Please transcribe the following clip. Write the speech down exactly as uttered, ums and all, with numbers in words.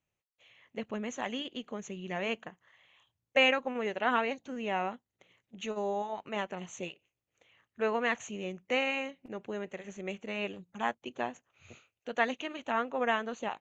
Después me salí y conseguí la beca. Pero como yo trabajaba y estudiaba, yo me atrasé. Luego me accidenté, no pude meter ese semestre en las prácticas. Total es que me estaban cobrando, o sea,